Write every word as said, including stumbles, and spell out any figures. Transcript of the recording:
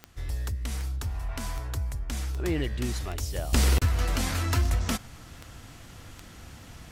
Let me introduce myself.